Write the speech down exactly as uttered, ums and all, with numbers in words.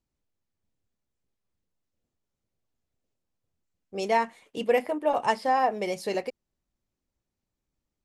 Mirá, y por ejemplo, allá en Venezuela,